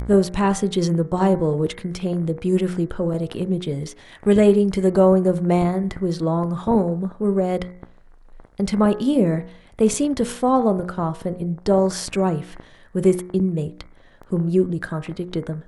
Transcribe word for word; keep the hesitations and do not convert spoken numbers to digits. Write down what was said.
those passages in the Bible which contain the beautifully poetic images relating to the going of man to his long home were read, and to my ear they seemed to fall on the coffin in dull strife with its inmate, who mutely contradicted them.